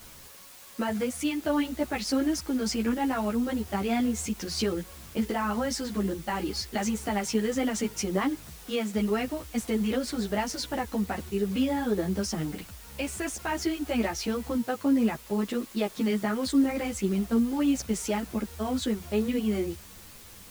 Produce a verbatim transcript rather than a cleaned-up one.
Más de ciento veinte personas conocieron la labor humanitaria de la institución, el trabajo de sus voluntarios, las instalaciones de la seccional y desde luego extendieron sus brazos para compartir vida donando sangre. Este espacio de integración contó con el apoyo y a quienes damos un agradecimiento muy especial por todo su empeño y dedicación.